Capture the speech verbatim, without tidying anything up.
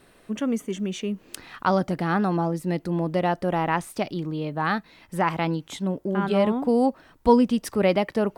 Čo myslíš, Miši? Ale tak áno, mali sme tu moderátora Rastia Ilieva, zahraničnú úderku, áno. Politickú redaktorku